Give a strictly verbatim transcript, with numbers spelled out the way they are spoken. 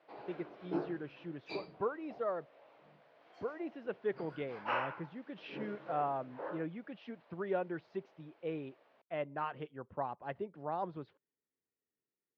I think it's easier to shoot a score. Birdies are birdies is a fickle game, man, because you could shoot, um, you know, you could shoot three under sixty-eight and not hit your prop. I think Rahm's was